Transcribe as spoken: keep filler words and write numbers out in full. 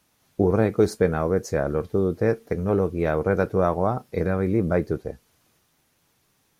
Ur-ekoizpena hobetzea lortu dute teknologia aurreratuagoa erabili baitute.